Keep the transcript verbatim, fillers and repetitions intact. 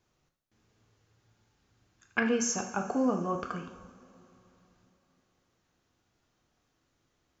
алиса акула лодкой